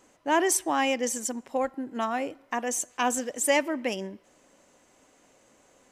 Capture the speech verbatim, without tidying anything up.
That is why it is as important now as it has ever been